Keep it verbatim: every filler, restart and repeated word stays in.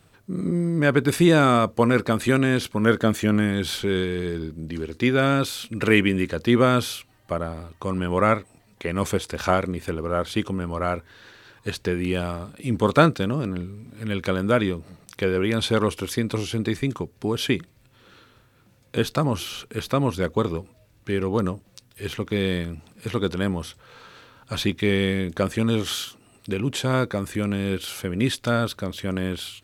Me apetecía poner canciones, poner canciones eh, divertidas, reivindicativas, para conmemorar, que no festejar ni celebrar, sí conmemorar este día importante, ¿no?, en el, en el calendario, que deberían ser los trescientos sesenta y cinco. Pues sí, estamos, estamos de acuerdo, pero bueno, es lo que, es lo que tenemos. Así que canciones de lucha, canciones feministas, canciones